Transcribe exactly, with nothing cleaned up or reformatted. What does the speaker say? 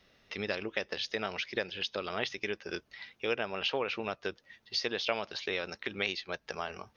midagi lugeda, sest enamus kirjandusest olla naiste kirjutatud ja õrnemale soole suunatud, siis sellest raamatust leiavad nad küll mehise mõttemaailma.